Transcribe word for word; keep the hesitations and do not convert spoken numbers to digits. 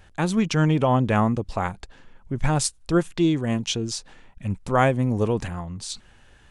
As we journeyed on down the Platte, we passed thrifty ranches and thriving little towns.